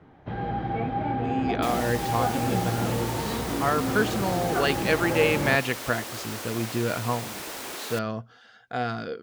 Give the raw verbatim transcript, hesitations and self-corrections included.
We are talking about our personal, like, everyday magic practices that we do at home. So, uh,